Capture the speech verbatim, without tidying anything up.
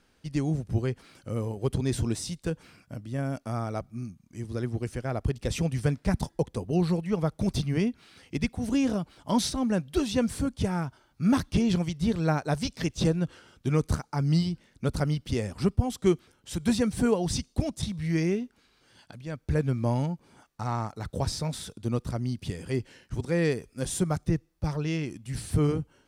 vidéo, vous pourrez euh, retourner sur le site eh bien, à la, et vous allez vous référer à la prédication du vingt-quatre octobre. Aujourd'hui, on va continuer et découvrir ensemble un deuxième feu qui a marqué, j'ai envie de dire, la, la vie chrétienne de notre ami, notre ami Pierre. Je pense que ce deuxième feu a aussi contribué eh bien, pleinement à la croissance de notre ami Pierre. Et je voudrais ce matin parler du feu